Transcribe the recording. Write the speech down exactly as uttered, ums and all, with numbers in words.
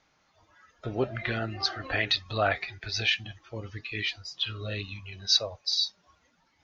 The wooden guns were painted black and positioned in fortifications to delay Union assaults.